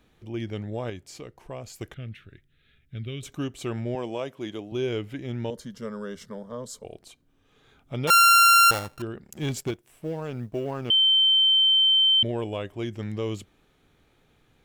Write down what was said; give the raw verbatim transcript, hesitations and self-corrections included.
than whites across the country. And those groups are more likely to live in multi-generational households. Another factor is that foreign-born are more likely than those